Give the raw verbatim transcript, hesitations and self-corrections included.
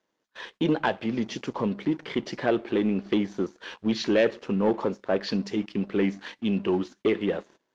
inability to complete critical planning phases, which led to no construction taking place in those areas.